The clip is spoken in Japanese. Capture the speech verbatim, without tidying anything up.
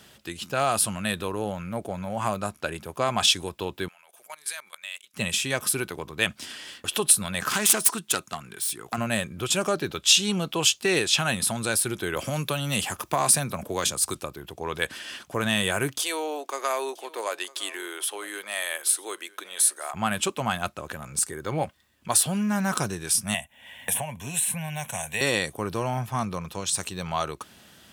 ってきたそのねドローンのこうノウハウだったりとか、まあ、仕事というものをここに全部ね一手に集約するということで一つのね会社作っちゃったんですよ。あのねどちらかというとチームとして社内に存在するというよりは本当にね ひゃくパーセント の子会社を作ったというところで、これねやる気を伺うことができるそういうねすごいビッグニュースがまあねちょっと前にあったわけなんですけれども、まあそんな中でですねそのブースの中でこれドローンファンドの投資先でもある